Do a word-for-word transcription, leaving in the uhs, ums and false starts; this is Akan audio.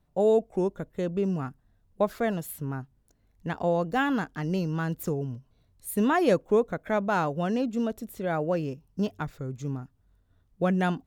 ɔwɔ kuro kakra bi mu a wɔfrɛ no Sima. Na ɔwɔ Ghana anan mantaw mu. Sima yɛ kuro kakraba a wɔn adwuma titiri a wɔyɛ nye afa adwuma. Wɔnam